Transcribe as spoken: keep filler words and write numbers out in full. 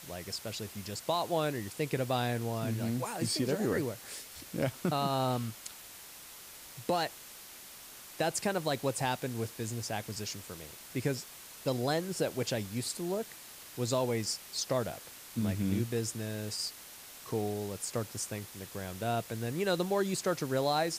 Like, especially if you just bought one or you're thinking of buying one. Mm-hmm. You're like, wow, these you things are everywhere. everywhere. Yeah. um, but that's kind of like what's happened with business acquisition for me, because the lens at which I used to look was always startup, mm-hmm. like new business. Cool. Let's start this thing from the ground up. And then, you know, the more you start to realize